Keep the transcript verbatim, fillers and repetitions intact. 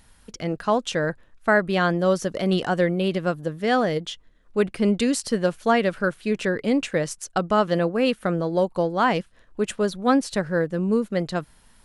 and culture, far beyond those of any other native of the village, would conduce to the flight of her future interests above and away from the local life, which was once to her the movement of